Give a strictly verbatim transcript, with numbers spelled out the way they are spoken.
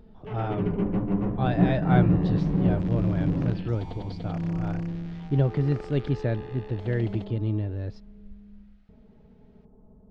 Um, I, I, I'm just, yeah, blown away. I'm, that's really cool stuff. Uh, you know, because it's, like you said, at the very beginning of this,